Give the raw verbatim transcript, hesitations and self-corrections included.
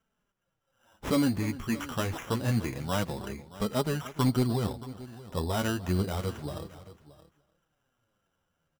Some indeed preach Christ from envy and rivalry, but others from goodwill. The latter do it out of love.